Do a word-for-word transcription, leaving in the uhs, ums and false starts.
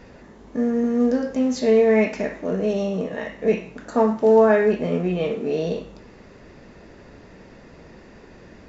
mm do things very very carefully like read compo I read and read and read